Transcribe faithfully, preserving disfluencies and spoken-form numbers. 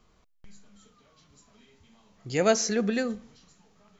я вас люблю